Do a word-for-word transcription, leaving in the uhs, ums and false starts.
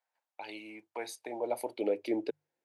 Ahí pues tengo la fortuna de que entre